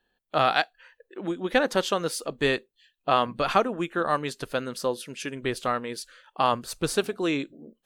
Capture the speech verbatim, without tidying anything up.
Uh, I, we we kind of touched on this a bit, um, but how do weaker armies defend themselves from shooting-based armies? Um, specifically,